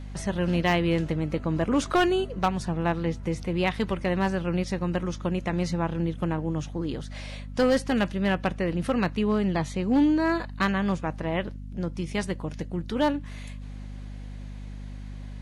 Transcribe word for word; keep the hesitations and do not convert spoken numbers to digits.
Se reunirá evidentemente con Berlusconi. Vamos a hablarles de este viaje porque además de reunirse con Berlusconi también se va a reunir con algunos judíos. Todo esto en la primera parte del informativo. En la segunda, Ana nos va a traer noticias de corte cultural.